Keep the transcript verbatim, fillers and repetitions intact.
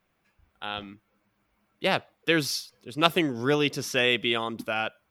Um, yeah, there's there's nothing really to say beyond that.